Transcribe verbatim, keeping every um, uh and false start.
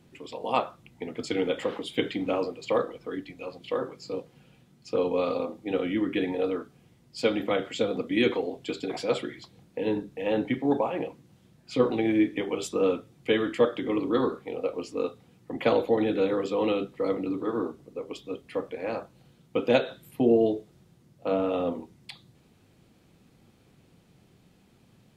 which was a lot, you know, considering that truck was fifteen thousand to start with or eighteen thousand to start with. So, so uh, you know, you were getting another seventy-five percent of the vehicle just in accessories, and and people were buying them. Certainly, it was the favorite truck to go to the river. You know, that was the from California to Arizona driving to the river. That was the truck to have. But that full um,